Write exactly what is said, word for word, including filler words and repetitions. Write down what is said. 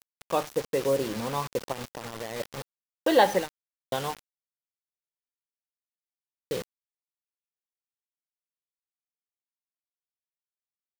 Cozze e Pecorino, no? Che poi non fanno vedere. Quella se la mangiano. Sì.